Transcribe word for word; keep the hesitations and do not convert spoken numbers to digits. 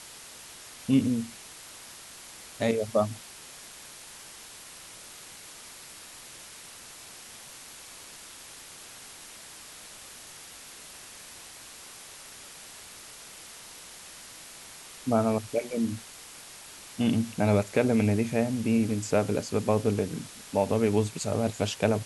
إمم، إمم. أيوه فاهمك. ما أنا باتكلم إمم، إمم. أنا باتكلم إن دي فاهم، دي من سبب الأسباب برضه اللي الموضوع بيبوظ بسببها الفشكلة